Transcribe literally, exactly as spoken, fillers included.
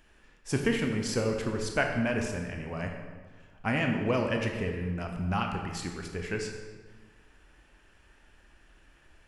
Sufficiently so to respect medicine, anyway. I am well educated enough not to be superstitious.